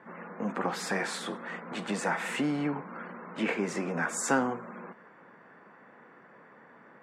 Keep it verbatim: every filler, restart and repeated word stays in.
um processo de desafio, de resignação.